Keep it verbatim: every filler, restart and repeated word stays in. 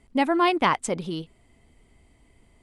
"Never mind that," said he.